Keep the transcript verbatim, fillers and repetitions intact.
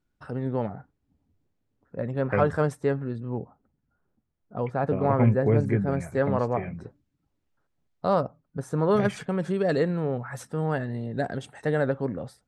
خميس جمعة، يعني كان حوالي حلو. خمس أيام في الأسبوع، أو ساعات ده الجمعة رقم بالذات كويس بنزل جدا خمس يعني، أيام ورا خمس ايام بعض. ده. اه بس الموضوع ما عرفتش ماشي. أكمل فيه بقى، لأنه حسيت إن هو يعني لأ، مش محتاج أنا ده كله أصلا.